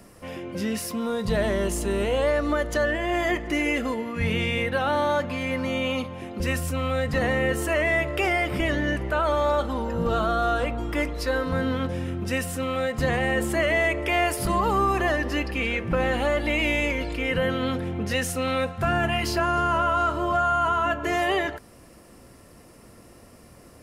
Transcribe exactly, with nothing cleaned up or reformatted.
जिस्म जैसे मचलती हुई रागिनी, जिस्म जैसे के खिलता हुआ एक चमन, जिस्म जैसे के सूरज की पहली किरण, जिस्म तरशा हुआ दिल